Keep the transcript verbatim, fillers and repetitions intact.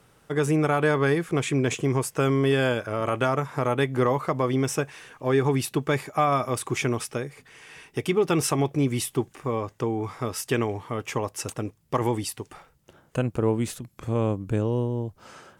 Magazín Rádia Wave. Naším dnešním hostem je radar Radek Groch a bavíme se o jeho výstupech a zkušenostech. Jaký byl ten samotný výstup tou stěnou Čoladce, ten prvovýstup? Ten prvovýstup byl